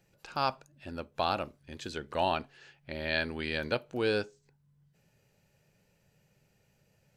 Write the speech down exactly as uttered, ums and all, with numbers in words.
top and the bottom inches are gone, and we end up with